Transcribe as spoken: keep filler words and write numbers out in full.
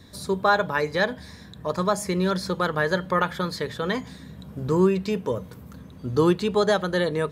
supervisor অথবা senior supervisor production সেকশনে দুইটি পদ দুইটি পদে আপনাদের নিয়োগ